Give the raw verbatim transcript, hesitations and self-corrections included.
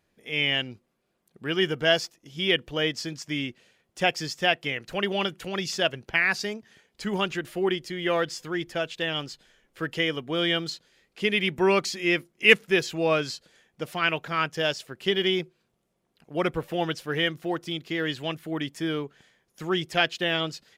and really the best he had played since the Texas Tech game. twenty-one of twenty-seven passing, two hundred forty-two yards, three touchdowns for Caleb Williams. Kennedy Brooks, if if this was the final contest for Kennedy, what a performance for him. fourteen carries, one forty-two, three touchdowns.